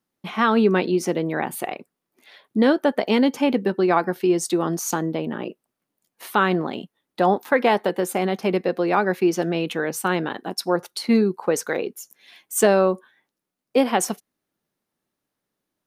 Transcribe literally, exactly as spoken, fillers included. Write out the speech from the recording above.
how you might use it in your essay. Note that the annotated bibliography is due on Sunday night. Finally, don't forget that this annotated bibliography is a major assignment. That's worth two quiz grades. So it has a